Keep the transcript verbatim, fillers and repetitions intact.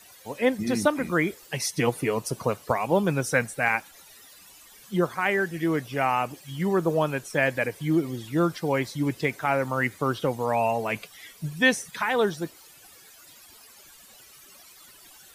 And mm-hmm. to some degree, I still feel it's a Cliff problem in the sense that you're hired to do a job. You were the one that said that if you it was your choice, you would take Kyler Murray first overall. Like this, Kyler's the